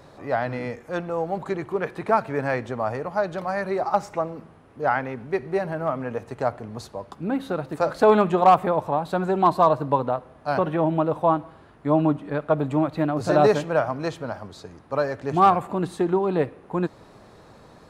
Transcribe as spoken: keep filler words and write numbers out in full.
يعني انه ممكن يكون احتكاك بين هاي الجماهير، وهاي الجماهير هي اصلا يعني بينها نوع من الاحتكاك المسبق. ما يصير احتكاك، سوي لهم جغرافيا اخرى، مثل ما صارت ببغداد، ترجعوا هم الاخوان يوم قبل جمعتين او ثلاثه. ليش منعهم؟ ليش منعهم السيد؟ برايك ليش؟ ما اعرف، كون تسالوه اليه، كون